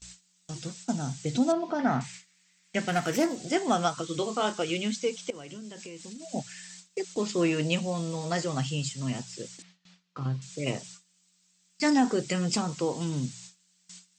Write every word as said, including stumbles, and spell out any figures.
あ、どこかな、ベトナムかな。やっぱなんか全部、全部はなんかどこからか輸入してきてはいるんだけれども、結構そういう日本の同じような品種のやつがあって、じゃなくてもちゃんと、うん、